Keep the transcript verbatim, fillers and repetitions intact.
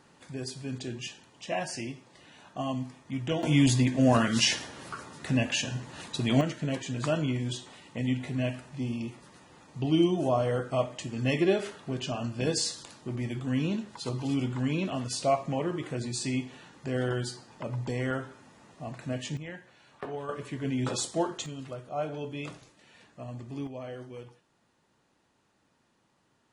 this vintage chassis, um, you don't use the orange connection. So the orange connection is unused, and you'd connect the blue wire up to the negative, which on this would be the green. So blue to green on the stock motor, because you see there's a bare um, connection here. Or if you're going to use a sport tuned like I will be, um, the blue wire would